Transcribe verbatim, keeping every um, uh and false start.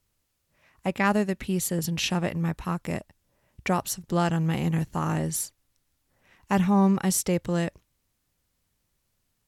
I gather the pieces and shove it in my pocket, drops of blood on my inner thighs. At home, I staple it